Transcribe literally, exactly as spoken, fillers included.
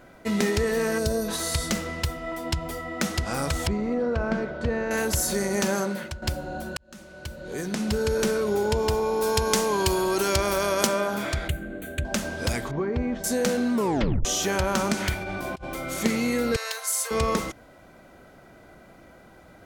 Yes, I feel like dancing in the water, like waves in motion, feeling so